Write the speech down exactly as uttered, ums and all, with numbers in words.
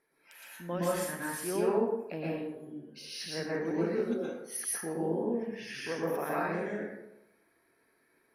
Mossa nació en Sherwood School, Shropshire.